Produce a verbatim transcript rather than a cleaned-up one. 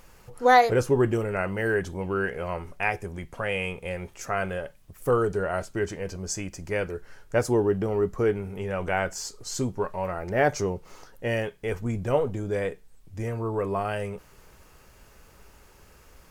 Right. But that's what we're doing in our marriage when we're um, actively praying and trying to further our spiritual intimacy together. That's what we're doing. We're putting, you know, God's super on our natural. And if we don't do that, then we're relying